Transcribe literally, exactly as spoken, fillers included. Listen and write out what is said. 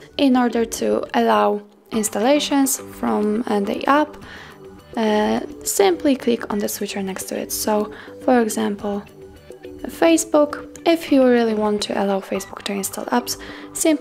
in order to allow installations from uh, the app, uh, simply click on the switcher next to it. So, for example, Facebook. If you really want to allow Facebook to install apps, simply